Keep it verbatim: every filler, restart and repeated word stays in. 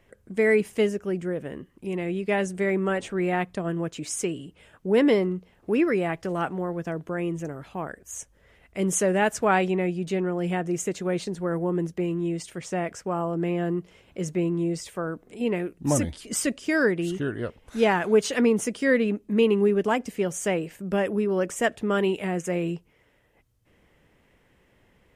very physically driven. You know, you guys very much react on what you see. Women, we react a lot more with our brains and our hearts. And so that's why, you know, you generally have these situations where a woman's being used for sex while a man is being used for, you know, Money. Sec- security. Security, yep. Yeah, which, I mean, security meaning we would like to feel safe, but we will accept money as a